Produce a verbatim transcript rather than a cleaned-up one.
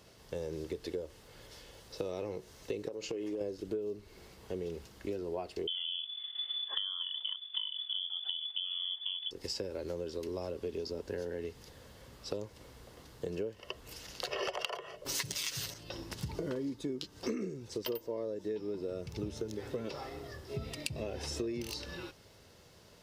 and good to go. So I don't think I'm gonna show you guys the build. I mean, you guys will watch me. Like I said, I know there's a lot of videos out there already, so enjoy. Alright YouTube, so so far all I did was uh, loosen the front uh, sleeves